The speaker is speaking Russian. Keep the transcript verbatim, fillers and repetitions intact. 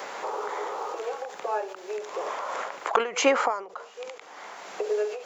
включи фанк